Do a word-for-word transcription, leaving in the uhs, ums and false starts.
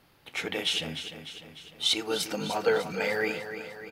tradition. She was the mother of Mary.